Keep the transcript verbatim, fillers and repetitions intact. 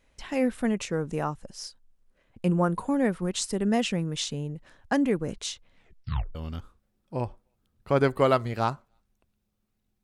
entire furniture of the office, in one corner of which stood a measuring machine, under which... או, קודם כל אמירה.